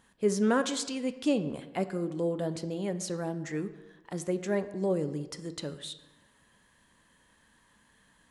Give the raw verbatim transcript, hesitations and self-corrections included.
"His Majesty the King," echoed Lord Antony and Sir Andrew, as they drank loyally to the toast.